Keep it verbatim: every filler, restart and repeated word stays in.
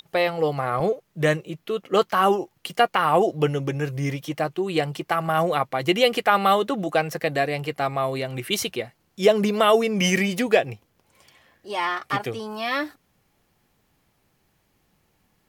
apa yang lo mau, dan itu lo tahu, kita tahu bener-bener diri kita tuh yang kita mau apa. Jadi yang kita mau tuh bukan sekedar yang kita mau yang di fisik ya, yang dimauin diri juga nih. Ya, gitu. Artinya